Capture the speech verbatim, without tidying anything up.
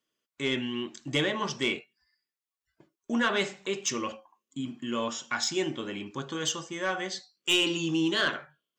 eh, debemos de, una vez hechos los, los asientos del impuesto de sociedades, eliminar